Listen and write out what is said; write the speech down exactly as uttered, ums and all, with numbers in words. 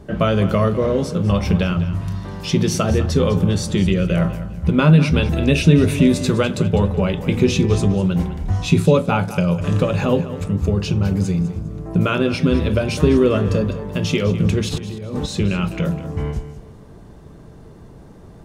by the Gargoyles of Notre Dame. She decided to open a studio there. The management initially refused to rent to Bourke-White because she was a woman. She fought back though and got help from Fortune magazine. The management eventually relented and she opened her studio soon after.